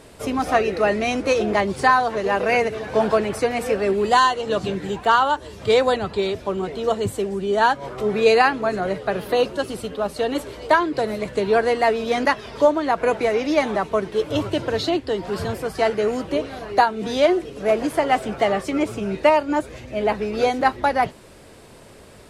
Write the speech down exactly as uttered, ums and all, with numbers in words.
Hicimos habitualmente enganchados de la red con conexiones irregulares, lo que implicaba que, bueno, que por motivos de seguridad hubieran, bueno, desperfectos y situaciones tanto en el exterior de la vivienda como en la propia vivienda, porque este proyecto de inclusión social de U T E también realiza las instalaciones internas en las viviendas para